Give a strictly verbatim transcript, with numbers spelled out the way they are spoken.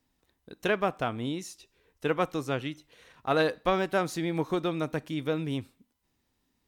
Treba tam ísť, treba to zažiť, ale pamätám si mimochodom na taký veľmi